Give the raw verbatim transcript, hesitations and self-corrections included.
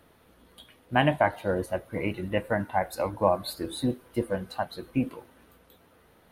Manufacturers have created different types of gloves to suit different types of people.